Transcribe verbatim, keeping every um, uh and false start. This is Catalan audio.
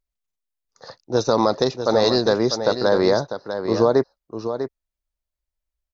Des del mateix panell de vista prèvia, l'usuari